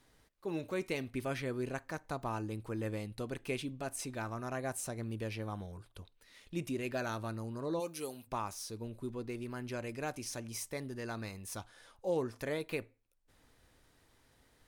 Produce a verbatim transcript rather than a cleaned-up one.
Comunque ai tempi facevo il raccattapalle in quell'evento perché ci bazzicava una ragazza che mi piaceva molto. Lì ti regalavano un orologio e un pass con cui potevi mangiare gratis agli stand della mensa, oltre che